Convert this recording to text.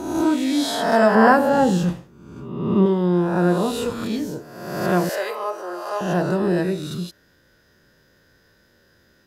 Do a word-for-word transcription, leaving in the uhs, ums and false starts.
Alors lavage, euh, à ma grande surprise. Alors vous savez que moi pour le corps j'adore me laver du tout.